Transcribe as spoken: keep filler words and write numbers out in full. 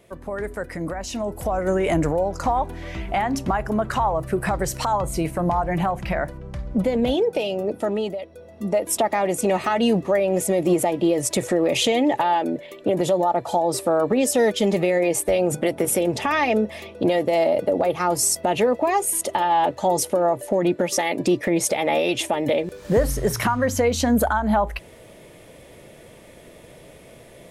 Reporter for Congressional Quarterly and Roll Call, and Michael McAuliffe, who covers policy for Modern Healthcare. The main thing for me that that stuck out is, you know, how do you bring some of these ideas to fruition? Um, you know, there's a lot of calls for research into various things, but at the same time, you know, the, the White House budget request uh, calls for a forty percent decrease to N I H funding. This is Conversations on Healthcare.